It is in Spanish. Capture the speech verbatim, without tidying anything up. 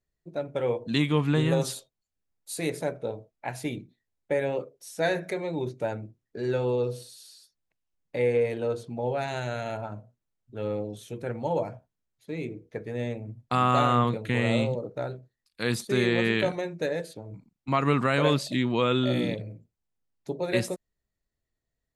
Tan, pero League of Legends. los, sí, exacto, así. Pero, ¿sabes qué me gustan? Los, eh, los MOBA, los shooter MOBA, sí, que tienen un Ah, tanque, un ok. curador, tal. Sí, Este, básicamente eso. Marvel Por Rivals ej- igual. eh, tú podrías